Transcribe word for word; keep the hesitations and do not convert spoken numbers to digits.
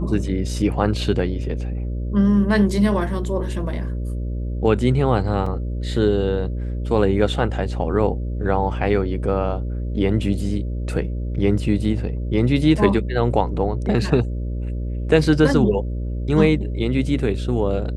自己喜欢吃的一些菜。嗯，那你今天晚上做了什么呀？我今天晚上是做了一个蒜苔炒肉，然后还有一个盐焗鸡腿，盐焗鸡腿，盐焗鸡腿就非常广东，但是但是这是我，因为盐焗鸡腿是我